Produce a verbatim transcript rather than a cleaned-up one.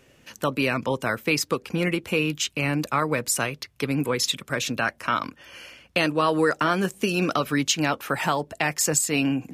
They'll be on both our Facebook community page and our website, giving voice to depression dot com. And while we're on the theme of reaching out for help, accessing